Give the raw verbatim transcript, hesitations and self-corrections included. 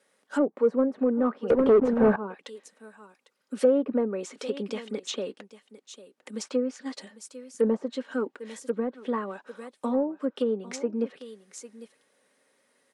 Hope was once more knocking at the gates of her heart. Vague memories had taken definite shape. The mysterious letter, the message of hope, the red flower, all were gaining significance.